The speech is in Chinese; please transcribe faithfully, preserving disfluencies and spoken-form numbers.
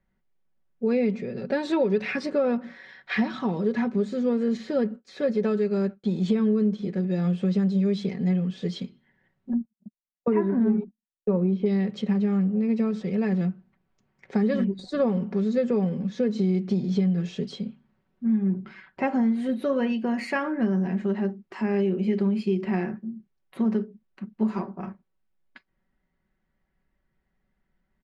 我也觉得，但是我觉得他这个还好，就他不是说是涉涉及到这个底线问题的，比方说像金秀贤那种事情，嗯，或者是说他可能有一些其他像那个叫谁来着，反正就是不是这种不是这种涉及底线的事情。嗯，他可能就是作为一个商人来说，他他有一些东西他做的不不好吧。